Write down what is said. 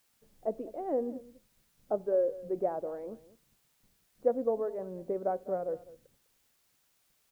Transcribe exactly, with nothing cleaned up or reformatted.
At the end of the, the gathering, Jeffrey Goldberg and David Axelrod are